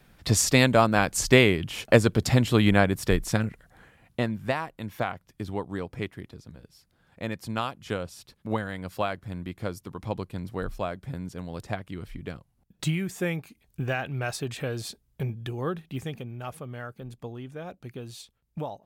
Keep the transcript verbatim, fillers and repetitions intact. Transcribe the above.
to stand on that stage as a potential United States senator. And that, in fact, is what real patriotism is. And it's not just wearing a flag pin because the Republicans wear flag pins and will attack you if you don't. Do you think that message has endured? Do you think enough Americans believe that? Because, well,